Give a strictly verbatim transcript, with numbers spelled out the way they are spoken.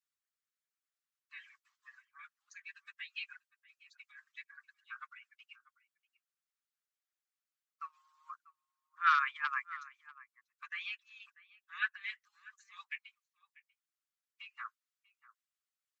हो सके तो बताइएगा, बताएँगे उसके बाद मुझे कहाँ तक जाना पड़ेगा, ठीक है? आना पड़ेगा, ठीक है? तो तो हाँ, याद आ गया, हाँ, याद आ गया। बताइए कि बताइए, बात है तो सौ घंटे, सौ घंटे, ठीक है, ठीक है।